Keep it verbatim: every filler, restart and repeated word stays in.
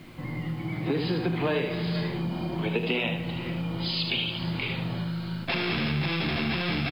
This is the place where the dead speak.